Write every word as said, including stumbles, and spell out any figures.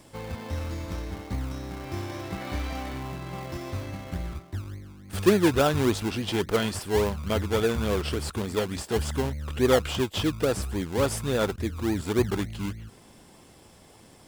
W tym wydaniu usłyszycie Państwo Magdalenę Olszewską-Zawistowską, która przeczyta swój własny artykuł z rubryki